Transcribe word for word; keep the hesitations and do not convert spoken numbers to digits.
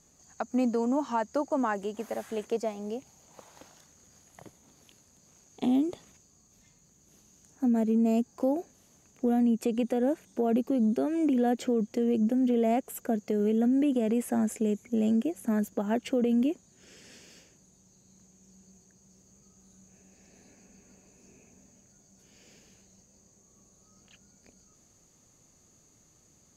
अपने दोनों हाथों को हम आगे की तरफ लेके जाएंगे एंड हमारी नेक को पूरा नीचे की तरफ, बॉडी को एकदम ढीला छोड़ते हुए, एकदम रिलैक्स करते हुए लंबी गहरी सांस ले लेंगे। सांस बाहर छोड़ेंगे।